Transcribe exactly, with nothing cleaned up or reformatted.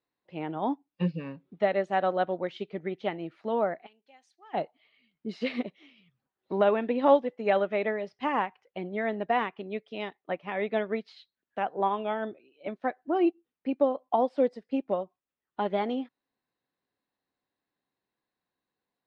panel Mhm. that is at a level where she could reach any floor, and guess what? She lo and behold, if the elevator is packed and you're in the back and you can't like, how are you gonna reach that long arm in front? Well, you people all sorts of people of any